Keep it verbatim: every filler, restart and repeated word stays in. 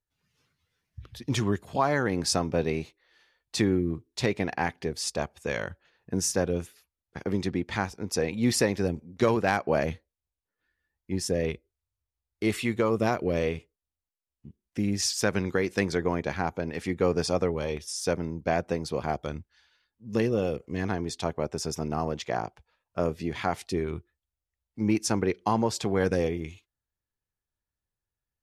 into requiring somebody to take an active step there instead of having to be passive and saying, you saying to them, go that way. You say, if you go that way, these seven great things are going to happen. If you go this other way, seven bad things will happen. Layla Manheim used to talk about this as the knowledge gap of you have to meet somebody almost to where they